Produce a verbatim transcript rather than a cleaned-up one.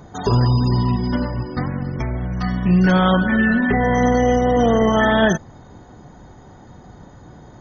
Nam mô